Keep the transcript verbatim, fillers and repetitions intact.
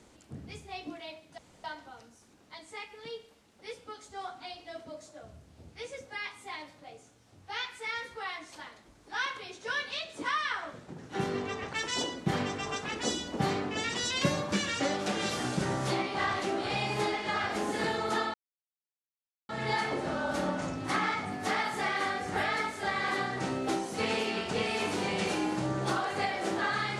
This neighborhood ain't for dumb bums. And secondly, this bookstore ain't no bookstore. This is Bat Sam's place. Bat Sam's Grand Slam. Liveliest joint in town!